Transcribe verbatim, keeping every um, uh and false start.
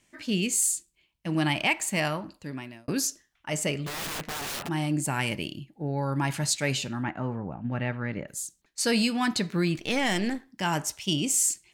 peace. And when I exhale through my nose, I say, Lord, my anxiety or my frustration or my overwhelm, whatever it is. So you want to breathe in God's peace